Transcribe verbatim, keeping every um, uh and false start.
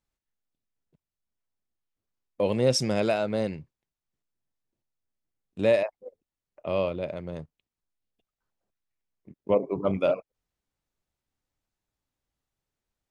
اغنيه اسمها لا امان. لا. اه لا امان. برضه جامده.